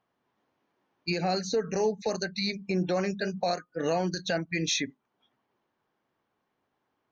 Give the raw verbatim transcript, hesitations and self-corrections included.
He also drove for the team in Donington Park round the championship.